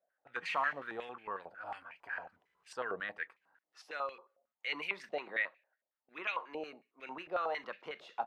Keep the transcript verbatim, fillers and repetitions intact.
The charm of the old world. Oh my God. So romantic. So, and here's the thing, Grant. We don't need, when we go in to pitch a